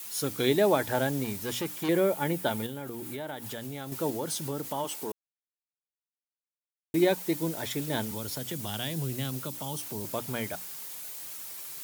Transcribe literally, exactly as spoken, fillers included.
सकयल्या वाठारांनी जशें केरळ आनी तामिळनाडू ह्या राज्यांनी आमकां वर्सभर पावस पळोवपाक मेळटा. दर्याक तेंकून आशिल्ल्यान वर्साचे बाराय म्हयने आमकां पावस पळोवपाक मेळटा.